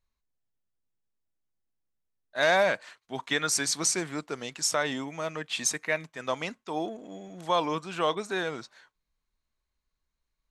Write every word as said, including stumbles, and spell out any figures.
É, porque não sei se você viu também que saiu uma notícia que a Nintendo aumentou o valor dos jogos deles.